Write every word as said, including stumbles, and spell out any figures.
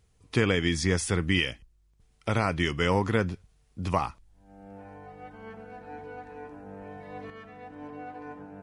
Televizija Srbije, Radio Beograd dva.